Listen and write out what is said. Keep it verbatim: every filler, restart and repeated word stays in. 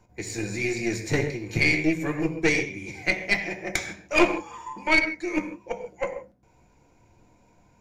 It's as easy as taking candy from a baby. Oh my God.